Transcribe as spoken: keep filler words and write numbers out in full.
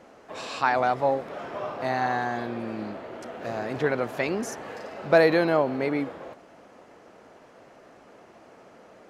high level and uh, Internet of Things, but I don't know, maybe